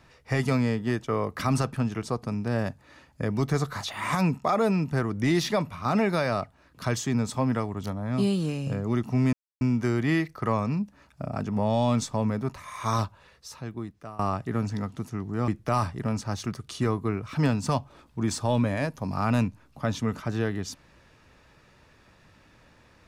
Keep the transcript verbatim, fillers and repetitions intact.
해경에게 저 감사 편지를 썼던데 무태에서 가장 빠른 배로 네 시간 반을 가야 갈 수 있는 섬이라고 그러잖아요. 예, 예. 우리 국민들이 그런 아주 먼 섬에도 다 살고 있다 이런 생각도 들고요. 있다 이런 사실도 기억을 하면서 우리 섬에 더 많은 관심을 가져야겠습니다.